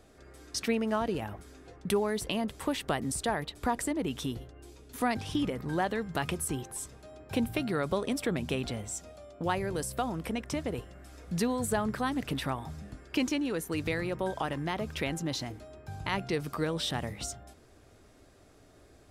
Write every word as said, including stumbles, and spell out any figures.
streaming audio, doors and push-button start proximity key, front heated leather bucket seats, configurable instrument gauges, wireless phone connectivity, dual zone climate control, continuously variable automatic transmission, active grille shutters,